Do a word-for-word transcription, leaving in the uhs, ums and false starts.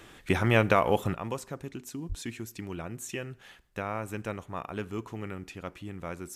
Wir haben ja da auch ein Amboss-Kapitel zu, Psychostimulantien. Da sind dann nochmal alle Wirkungen und Therapiehinweise